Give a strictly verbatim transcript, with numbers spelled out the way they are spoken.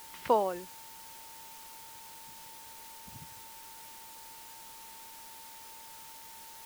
fall,